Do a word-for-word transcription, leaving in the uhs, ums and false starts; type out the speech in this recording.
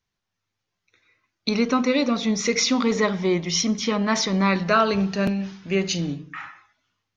Il est enterré dans une section réservée du cimetière national d'Arlington, Virginie.